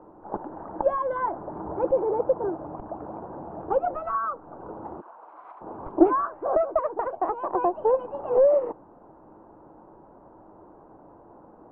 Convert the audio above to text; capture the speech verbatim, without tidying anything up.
Cielo! Échate, échate. ¡Échatelo! ¡No!